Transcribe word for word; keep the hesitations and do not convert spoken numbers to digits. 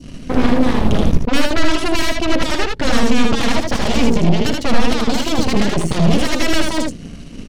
के मुताबिक चालीस डिग्री तक चढ़ाई होगी, इंशाल्लाह इससे भी ज्यादा महसूस